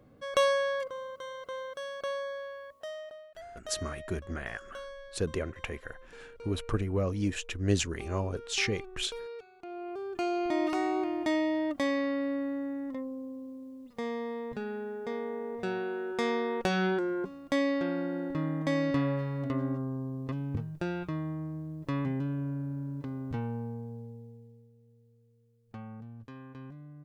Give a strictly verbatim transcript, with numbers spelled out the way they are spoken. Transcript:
"My good man," said the undertaker, who was pretty well used to misery in all its shapes.